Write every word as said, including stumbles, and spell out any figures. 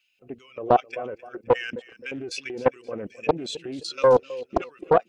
doing a lot, a lot of advantage tremendously in everyone in the industry. So, you know, reflect